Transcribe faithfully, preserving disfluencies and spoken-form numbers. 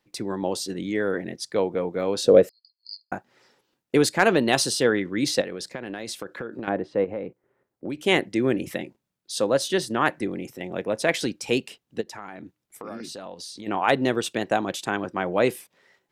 tour most of the year, and it's go, go, go. So I think uh, it was kind of a necessary reset. It was kind of nice for Kurt and I to say, hey, we can't do anything. So let's just not do anything. Like, let's actually take the time for mm. ourselves. You know, I'd never spent that much time with my wife